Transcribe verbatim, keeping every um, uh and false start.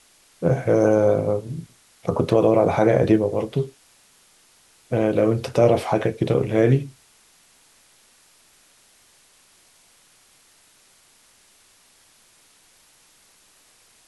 آه، فكنت بدور على حاجة قديمة برضو. آه، لو انت تعرف حاجة كده قولها لي.